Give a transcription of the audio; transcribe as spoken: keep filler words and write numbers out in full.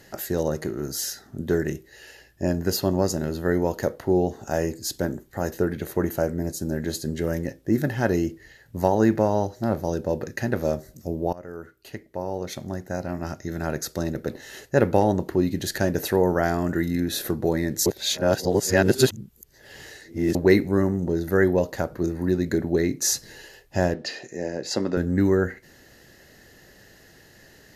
feel like it was dirty. And this one wasn't. It was a very well kept pool. I spent probably thirty to forty-five minutes in there just enjoying it. They even had a volleyball, not a volleyball, but kind of a, a water kickball or something like that. I don't know how, even how to explain it, but they had a ball in the pool you could just kind of throw around or use for buoyancy. His weight room was very well kept with really good weights. Had uh, some of the newer